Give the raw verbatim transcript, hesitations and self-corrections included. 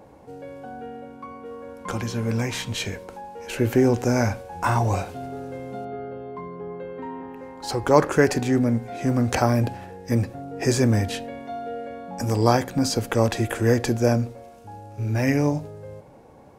God is a relationship. It's revealed there, our. So God created human, humankind in His image. In the likeness of God He created them, male